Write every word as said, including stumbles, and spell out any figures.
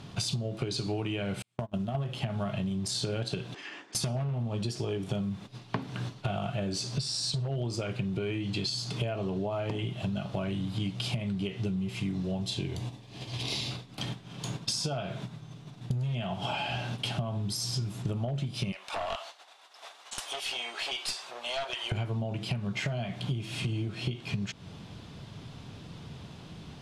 a small piece of audio from another camera and insert it. So I normally just leave them uh, as small as they can be, just out of the way, and that way you can get them if you want to. So now comes the multicam part. If you hit, now that you have a multi-camera track, if you hit control